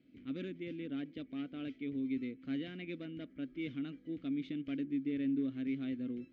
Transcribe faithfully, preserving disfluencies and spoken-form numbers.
ಅಭಿವೃದ್ಧಿಯಲ್ಲಿ ರಾಜ್ಯ ಪಾತಾಳಕ್ಕೆ ಹೋಗಿದೆ. ಖಜಾನೆಗೆ ಬಂದ ಪ್ರತಿ ಹಣಕ್ಕೂ ಕಮಿಷನ್ ಪಡೆದಿದ್ದೀರೆಂದು ಹರಿಹಾಯ್ದರು.